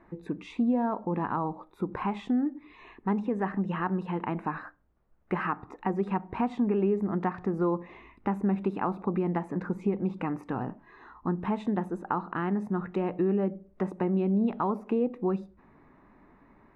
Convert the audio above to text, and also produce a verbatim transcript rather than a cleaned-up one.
zu Cheer oder auch zu Passion. Manche Sachen, die haben mich halt einfach gehabt. Also ich habe Passion gelesen und dachte so, das möchte ich ausprobieren, das interessiert mich ganz doll. Und Passion, das ist auch eines noch der Öle, das bei mir nie ausgeht, wo ich